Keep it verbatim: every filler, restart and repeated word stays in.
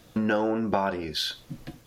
Known bodies.